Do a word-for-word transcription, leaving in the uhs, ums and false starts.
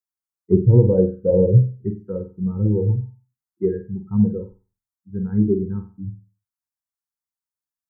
A televised ballet, it stars Tamara Rojo, Yerek Mukamedov, Zenaida Yanavsky,